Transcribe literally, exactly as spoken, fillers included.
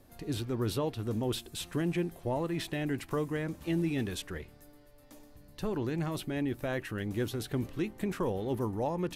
is the result of the most stringent quality standards program in the industry. Total in-house manufacturing gives us complete control over raw materials